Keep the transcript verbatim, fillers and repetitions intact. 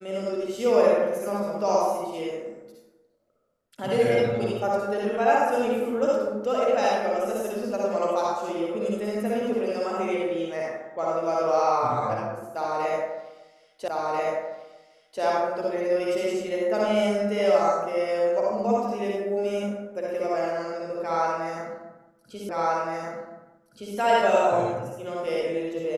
meno dodici ore, perché sennò sono tossici. Avete quindi faccio tutte le preparazioni, frullo tutto e poi anche lo stesso risultato me lo faccio io, quindi tendenzialmente io prendo materie prime quando vado a acquistare, cioè, cioè appunto prendo i ceci direttamente o anche un, un botto di legumi, perché vabbè non prendo carne, ci sta carne, ci sta il intestino che legge